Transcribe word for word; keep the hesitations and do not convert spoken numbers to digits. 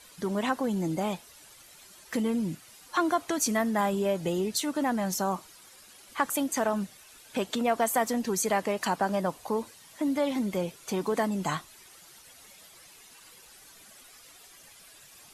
농을 하고 있는데 그는 환갑도 지난 나이에 매일 출근하면서 학생처럼 백기녀가 싸준 도시락을 가방에 넣고 흔들흔들 들고 다닌다.